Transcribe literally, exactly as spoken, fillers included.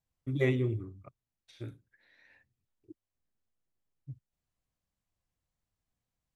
应该用很好。是。